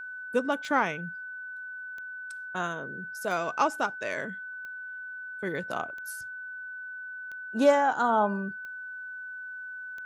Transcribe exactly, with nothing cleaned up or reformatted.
good luck trying. Um, so I'll stop there for your thoughts. Yeah, um,